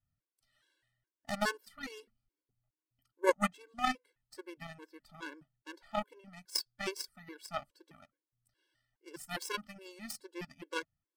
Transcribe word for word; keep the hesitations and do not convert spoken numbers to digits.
And then three, what would you like to be doing with your time, and how can you make space for yourself to do it? Is there something you used to do that you'd like